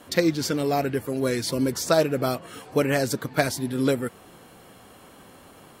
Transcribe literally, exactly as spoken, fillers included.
contagious in a lot of different ways. So I'm excited about what it has the capacity to deliver.